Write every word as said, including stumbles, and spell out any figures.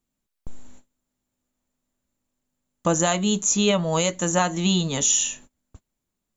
позови тему это задвинешь